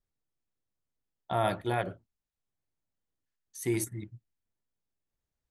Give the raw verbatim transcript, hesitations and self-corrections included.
Ah, claro. Sí, sí.